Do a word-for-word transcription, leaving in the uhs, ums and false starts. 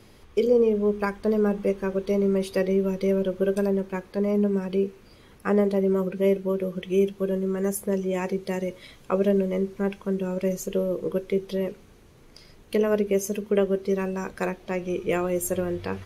ಇಲ್ಲಿ ನೀವು ಪ್ರಾರ್ಥನೆ ಮಾಡಬೇಕಾಗುತ್ತೆ. ನಿಮ್ಮ ಇಷ್ಟ ದೈವ ದೇವರ ಗುರುಗಳನ್ನು ಪ್ರಾರ್ಥನೆಯನ್ನು ಮಾಡಿ ಆನಂತರ ನಿಮ್ಮ ಹುಡುಗ ಇರ್ಬೋದು ಹುಡುಗಿ ಇರ್ಬೋದು ನಿಮ್ಮ ಮನಸ್ಸಿನಲ್ಲಿ ಯಾರಿದ್ದಾರೆ ಅವರನ್ನು ನೆನಪು ಮಾಡಿಕೊಂಡು ಅವರ ಹೆಸರು ಗೊತ್ತಿದ್ದರೆ, ಕೆಲವರಿಗೆ ಹೆಸರು ಕೂಡ ಗೊತ್ತಿರಲ್ಲ ಕರೆಕ್ಟಾಗಿ ಯಾವ ಹೆಸರು ಅಂತ,